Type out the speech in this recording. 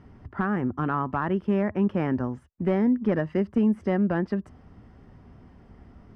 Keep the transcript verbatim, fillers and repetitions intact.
Prime on all body care and candles. Then get a fifteen stem bunch of